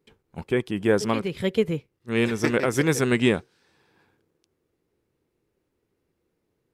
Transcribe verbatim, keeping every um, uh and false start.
אוקיי? כי הגיע הזמן... חיכיתי, חיכיתי. אז הנה זה מגיע.